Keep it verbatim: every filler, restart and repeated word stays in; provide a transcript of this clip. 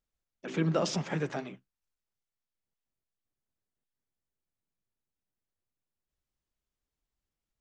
الفيلم ده اصلا في حته تانيه.